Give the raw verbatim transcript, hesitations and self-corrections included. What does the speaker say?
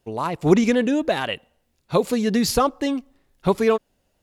life. What are you going to do about it? Hopefully you'll do something. Hopefully you don't